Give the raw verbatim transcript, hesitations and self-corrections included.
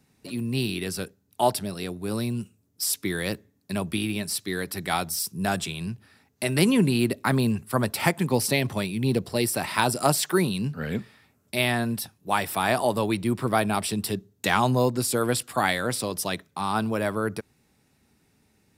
you need is a, ultimately a willing spirit, an obedient spirit to God's nudging. And then you need, I mean, from a technical standpoint, you need a place that has a screen right. and Wi-Fi, although we do provide an option to download the service prior. So it's like on whatever.